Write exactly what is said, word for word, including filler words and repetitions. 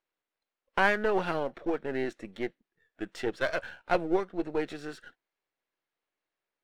I know how important it is to get the tips. I, I've worked with waitresses